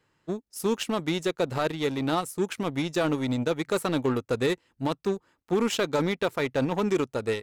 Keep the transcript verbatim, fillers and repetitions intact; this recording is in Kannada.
ಸೂಕ್ಷ್ಮ ಬೀಜಕಧಾರಿಯಲ್ಲಿನ ಸೂಕ್ಷ್ಮ ಬೀಜಾಣುವಿನಿಂದ ವಿಕಸನಗೊಳ್ಳುತ್ತದೆ ಮತ್ತು ಪುರುಷ ಗಮೀಟಫೈಟ್ ಅನ್ನು ಹೊಂದಿರುತ್ತದೆ.